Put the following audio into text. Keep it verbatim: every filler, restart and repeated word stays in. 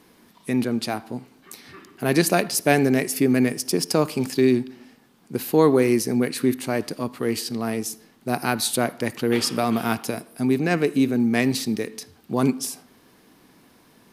in Drumchapel. And I'd just like to spend the next few minutes just talking through the four ways in which we've tried to operationalize that abstract declaration of Alma Ata, and we've never even mentioned it once.